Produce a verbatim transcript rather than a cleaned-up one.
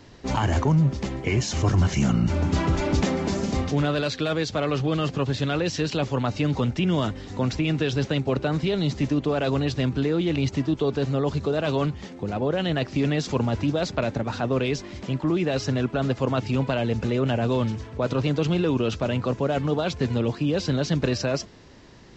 Aragón es formación. Una de las claves para los buenos profesionales es la formación continua. Conscientes de esta importancia, el Instituto Aragonés de Empleo y el Instituto Tecnológico de Aragón colaboran en acciones formativas para trabajadores, incluidas en el Plan de Formación para el Empleo en Aragón. cuatrocientos mil euros para incorporar nuevas tecnologías en las empresas